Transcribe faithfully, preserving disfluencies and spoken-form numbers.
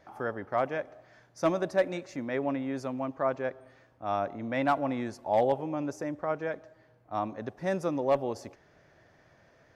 for every project. Some of the techniques you may want to use on one project, uh, you may not want to use all of them on the same project. Um, it depends on the level of security.